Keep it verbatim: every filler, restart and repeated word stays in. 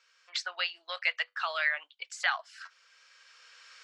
change the way you look at the color itself.